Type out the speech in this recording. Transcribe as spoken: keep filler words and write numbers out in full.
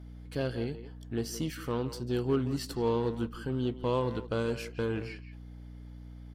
Carré, le Seafront déroule l'histoire du premier port de pêche belge.